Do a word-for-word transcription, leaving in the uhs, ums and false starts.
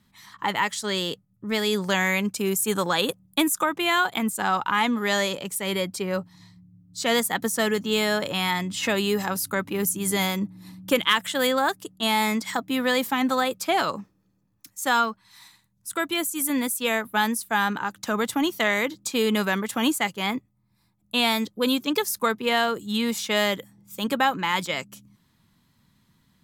I've actually really learned to see the light in Scorpio. And so I'm really excited to share this episode with you and show you how Scorpio season can actually look and help you really find the light too. So Scorpio season this year runs from October twenty-third to November twenty-second. And when you think of Scorpio, you should think about magic.